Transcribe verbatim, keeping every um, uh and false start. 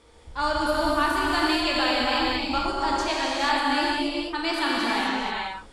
और उसको हासिल करने के बारे में बहुत अच्छे अंदाज में हमें समझाया।